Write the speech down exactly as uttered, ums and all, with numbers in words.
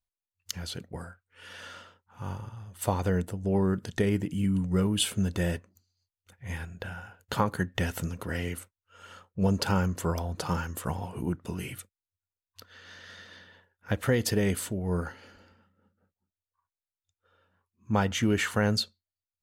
as it were. Uh, Father, the Lord, the day that you rose from the dead and uh, conquered death in the grave, one time for all time for all who would believe. I pray today for my Jewish friends